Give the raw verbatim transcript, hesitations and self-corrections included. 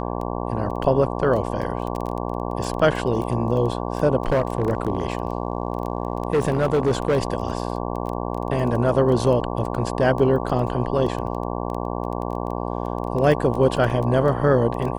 in our public thoroughfares, especially in those set apart for recreation, is another disgrace to us, and another result of constabular contemplation, the like of which I have never heard in